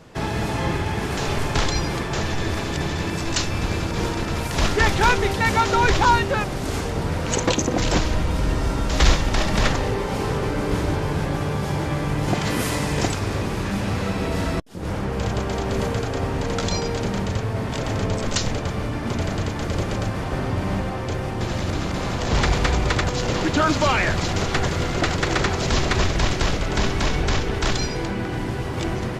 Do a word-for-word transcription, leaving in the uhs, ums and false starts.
Wir können nicht länger durchhalten! Return fire!